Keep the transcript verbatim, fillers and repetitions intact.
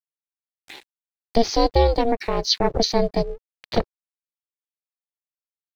The Southern Democrats represented the